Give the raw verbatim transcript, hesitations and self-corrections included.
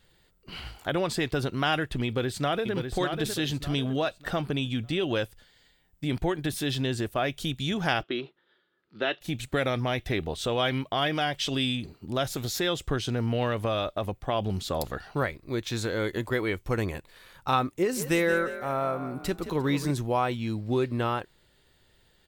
I don't want to say it doesn't matter to me, but it's not an but important not decision to me what company you deal with. The important decision is if I keep you happy, that keeps bread on my table. So I'm I'm actually less of a salesperson and more of a of a problem solver. Right, which is a, a great way of putting it. Um, is, is there, there um, typical, typical reasons why you would not